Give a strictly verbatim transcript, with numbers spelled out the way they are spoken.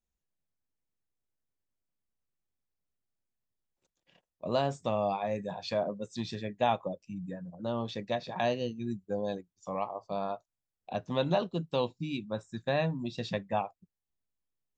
والله يا اسطى عادي عشان بس مش هشجعكم اكيد، يعني انا ما بشجعش حاجه غير الزمالك بصراحه، فاتمنى لكم التوفيق بس فاهم مش هشجعكم.